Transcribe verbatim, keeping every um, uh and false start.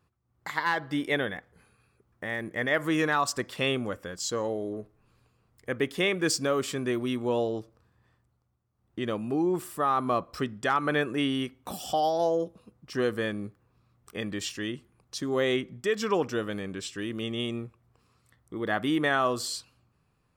had the internet and, and everything else that came with it. So it became this notion that we will, you know, move from a predominantly call-driven industry to a digital-driven industry, meaning we would have emails,